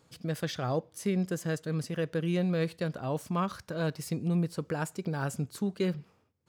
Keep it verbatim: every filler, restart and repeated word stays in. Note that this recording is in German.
nicht mehr verschraubt sind. Das heißt, wenn man sie reparieren möchte und aufmacht, äh, die sind nur mit so Plastiknasen zuge